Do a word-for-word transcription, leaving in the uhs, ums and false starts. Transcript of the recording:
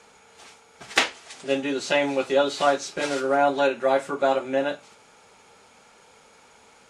Then do the same with the other side, spin it around, let it dry for about a minute.